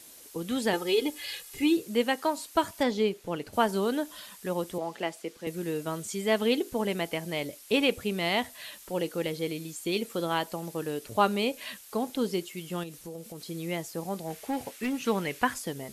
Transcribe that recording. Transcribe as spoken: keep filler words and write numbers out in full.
au douze avril, puis des vacances partagées pour les trois zones. Le retour en classe est prévu le vingt-six avril pour les maternelles et les primaires. Pour les collèges et les lycées, il faudra attendre le trois mai. Quant aux étudiants, ils pourront continuer à se rendre en cours une journée par semaine.